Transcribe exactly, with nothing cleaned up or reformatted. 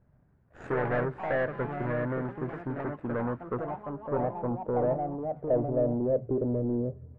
Ciudad está aproximadamente cinco kilómetros de la frontera Tailandia-Birmania.